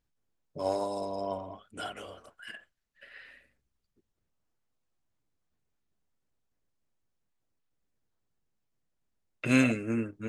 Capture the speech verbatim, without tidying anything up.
ああ、なるほど。うんうん